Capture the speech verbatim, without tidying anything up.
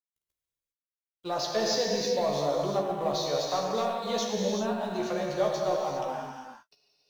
L'espècie disposa d'una població estable i és comuna en diferents llocs del Panamà.